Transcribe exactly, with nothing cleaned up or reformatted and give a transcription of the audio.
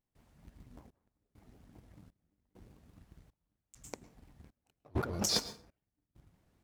Oh Gott.